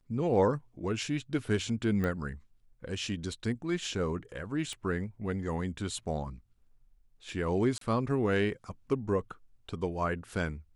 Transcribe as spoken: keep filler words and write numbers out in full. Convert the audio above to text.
Nor was she deficient in memory, as she distinctly showed every spring when going to spawn. She always found her way up the brook to the wide fen,